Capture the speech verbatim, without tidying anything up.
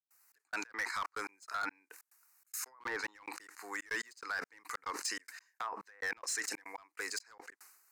the pandemic happens, and for amazing young people, you're used to like being productive out there, not sitting in one place, just helping